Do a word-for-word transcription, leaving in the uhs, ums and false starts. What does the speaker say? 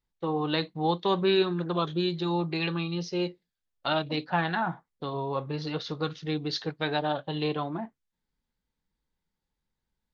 तो लाइक वो तो अभी मतलब अभी जो डेढ़ महीने से अ, देखा है ना, तो अभी से शुगर फ्री बिस्किट वगैरह ले रहा हूँ मैं।